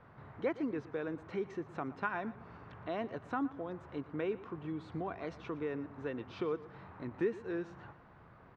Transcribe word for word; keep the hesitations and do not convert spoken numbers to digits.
Getting this balance takes it some time, and at some points it may produce more estrogen than it should, and this is